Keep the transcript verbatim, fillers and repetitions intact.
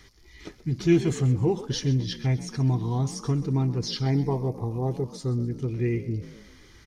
Mit Hilfe von Hochgeschwindigkeitskameras konnte man das scheinbare Paradoxon widerlegen.